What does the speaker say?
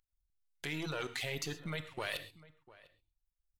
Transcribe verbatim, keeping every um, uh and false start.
Be located midway.